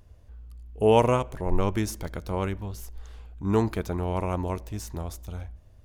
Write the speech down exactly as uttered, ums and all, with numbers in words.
ora pro nobis peccatoribus, nunc et in hora mortis nostrae.